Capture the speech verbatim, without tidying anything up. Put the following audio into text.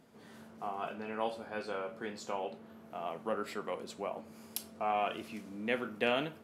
Uh, and then it also has a pre-installed uh, rudder servo as well. Uh, if you've never done